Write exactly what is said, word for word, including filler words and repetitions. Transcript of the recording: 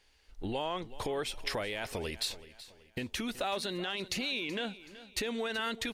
Long course triathletes. In two thousand nineteen, Tim went on to